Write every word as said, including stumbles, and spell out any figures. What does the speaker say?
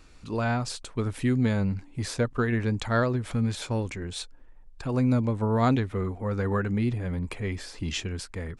At last, with a few men, he separated entirely from his soldiers, telling them of a rendezvous where they were to meet him in case he should escape.